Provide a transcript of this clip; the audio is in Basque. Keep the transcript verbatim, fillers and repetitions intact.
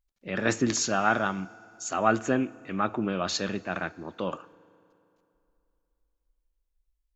Errezil sagarran zabaltzen emakume baserritarrak motor.